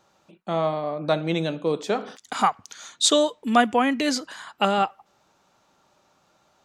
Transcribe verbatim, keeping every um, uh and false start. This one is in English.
దాని మీనింగ్ అనుకోవచ్చా? So my point is